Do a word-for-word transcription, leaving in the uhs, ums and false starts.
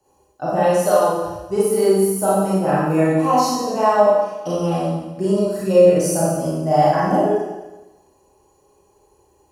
Okay, so this is something that I'm very passionate about, and being a creator is something that I never